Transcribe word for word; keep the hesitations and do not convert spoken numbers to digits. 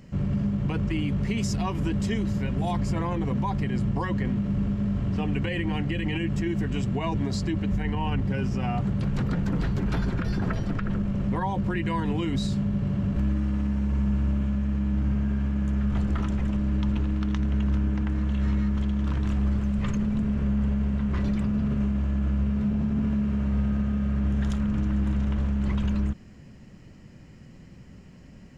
but the piece of the tooth that locks it onto the bucket is broken. So I'm debating on getting a new tooth or just welding the stupid thing on, because uh, they're all pretty darn loose.